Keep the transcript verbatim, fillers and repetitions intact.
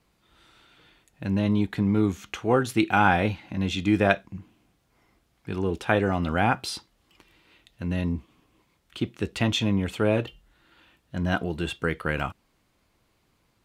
And then you can move towards the eye, and as you do that, get a little tighter on the wraps, and then keep the tension in your thread, and that will just break right off.